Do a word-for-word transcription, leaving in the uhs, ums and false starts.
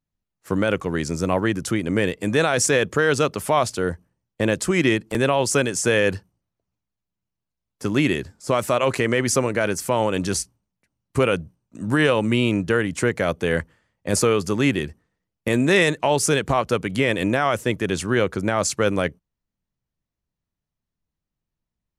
for medical reasons. And I'll read the tweet in a minute. And then I said, prayers up to Foster. And I tweeted, and then all of a sudden it said, deleted. So I thought, okay, maybe someone got his phone and just put a real mean, dirty trick out there. And so it was deleted. And then all of a sudden it popped up again. And now I think that it's real because now it's spreading like